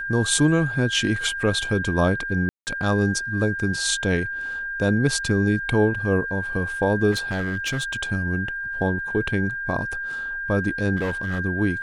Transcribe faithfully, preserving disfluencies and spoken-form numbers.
No sooner had she expressed her delight in Mister Allen's lengthened stay than Miss Tilney told her of her father's having just determined upon quitting Bath by the end of another week.